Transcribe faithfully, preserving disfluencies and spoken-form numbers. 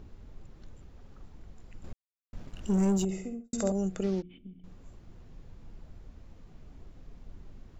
Найди фильм с Павлом Прилучным.